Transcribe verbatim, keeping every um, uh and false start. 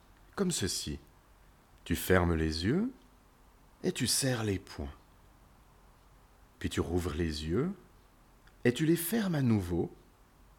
Comme ceci. Tu fermes les yeux et tu serres les poings. Puis tu rouvres les yeux et tu les fermes à nouveau